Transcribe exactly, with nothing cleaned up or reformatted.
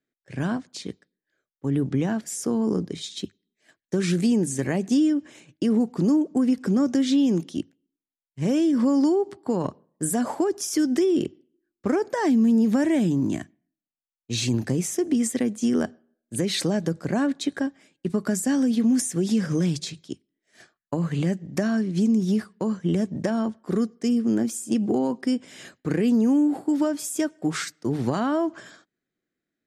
Кравчик полюбляв солодощі, тож він зрадів і гукнув у вікно до жінки: «Гей, голубко, заходь сюди, продай мені варення». Жінка й собі зраділа, зайшла до Кравчика і показала йому свої глечики. Оглядав він їх, оглядав, крутив на всі боки, принюхувався, куштував,